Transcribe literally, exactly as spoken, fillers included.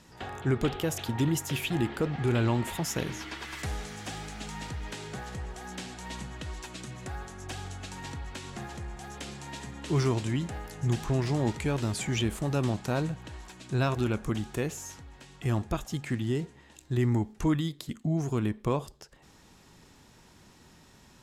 le podcast qui démystifie les codes de la langue française. Aujourd'hui, nous plongeons au cœur d'un sujet fondamental, l'art de la politesse, et en particulier les mots polis qui ouvrent les portes